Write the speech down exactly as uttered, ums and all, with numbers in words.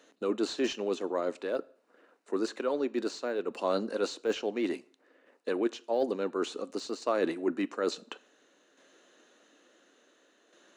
No decision was arrived at, for this could only be decided upon at a special meeting, at which all the members of the society would be present.